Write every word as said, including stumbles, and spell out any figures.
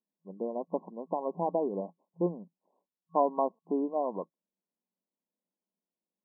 เหมือนเดิมแล้วจะผมยังจำรสชาติได้อยู่เลยซึ่งพอมาซื้อมาแบบ